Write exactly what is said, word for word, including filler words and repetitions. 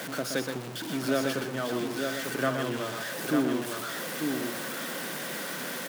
kaseków i zaczerniałych ramionach, tułów, tułów.